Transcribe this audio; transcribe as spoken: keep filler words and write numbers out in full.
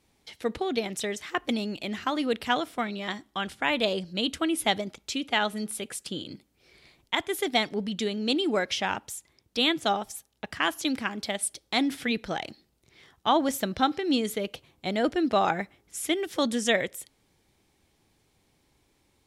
for pole dancers happening in Hollywood, California on Friday, May twenty-seventh, two thousand sixteen. At this event, we'll be doing mini workshops, dance-offs, a costume contest, and free play. All with some pumpin' music, an open bar, sinful desserts,